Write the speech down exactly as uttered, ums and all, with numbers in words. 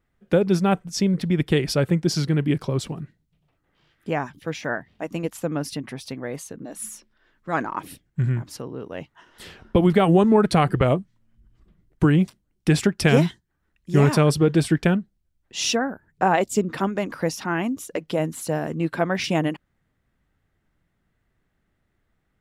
that does not seem to be the case. I think this is going to be a close one. Yeah, for sure. I think it's the most interesting race in this runoff. Mm-hmm. Absolutely. But we've got one more to talk about. Bree, District ten. Yeah. You yeah. want to tell us about District ten? Sure. Uh, it's incumbent Chris Hines against uh, newcomer Shannon.